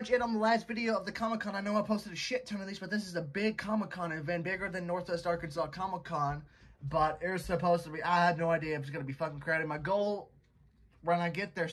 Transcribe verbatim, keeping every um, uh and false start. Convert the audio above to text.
And on the last video of the Comic-Con, I know I posted a shit ton of these, but this is a big Comic-Con event, bigger than Northwest Arkansas Comic-Con, but it was supposed to be, I had no idea it was going to be fucking crowded. My goal, when I get there,